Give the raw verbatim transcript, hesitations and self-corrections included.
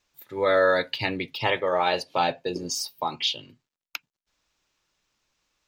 Software can be categorized by business function.